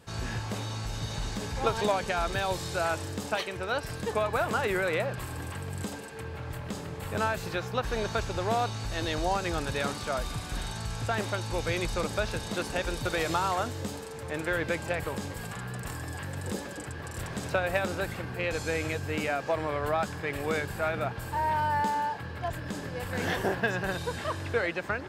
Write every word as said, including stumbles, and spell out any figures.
Looks like uh, Mel's uh, taken to this quite well. No, you really have. You know, she's just lifting the fish with the rod and then winding on the downstroke. Same principle for any sort of fish, it just happens to be a marlin and very big tackle. So how does it compare to being at the uh, bottom of a ruck being worked over? Uh, doesn't seem to be very different. Very different.